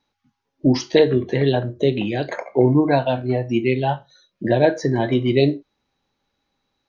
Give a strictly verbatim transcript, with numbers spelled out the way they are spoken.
Uste dute lantegiak onuragarriak direla garatzen ari diren